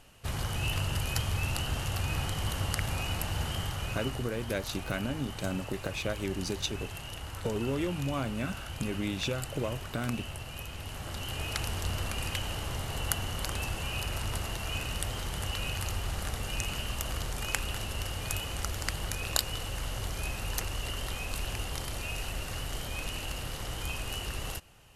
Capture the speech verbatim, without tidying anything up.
harikuburaho edakiika ana n'itaano kuhika shaaha ibiri z'ekiro. Orwoyo omu mwanya nirwija kubaho kutandika.